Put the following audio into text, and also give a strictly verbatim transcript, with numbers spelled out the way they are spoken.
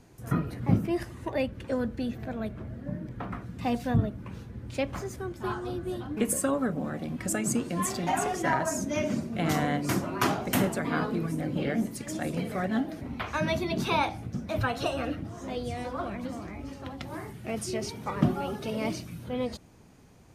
I feel like it would be for like type of like chips or something maybe. It's so rewarding because I see instant success and the kids are happy when they're here and it's exciting for them. I'm making a kit if I can. A unicorn horn. It's just fun making it.